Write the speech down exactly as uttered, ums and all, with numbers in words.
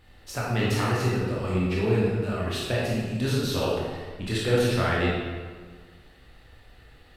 It's that mentality that, that I enjoy and that, that I respect. He, he doesn't sulk. He just goes to training.